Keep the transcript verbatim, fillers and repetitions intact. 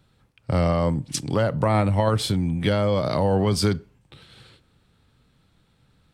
um, let Brian Harsin go, or was it